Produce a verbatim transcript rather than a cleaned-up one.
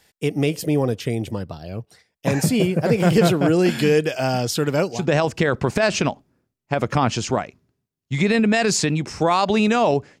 it makes me want to change my bio. And C, I think it gives a really good uh, sort of outline. Should the healthcare professional have a conscious right? You get into medicine, you probably know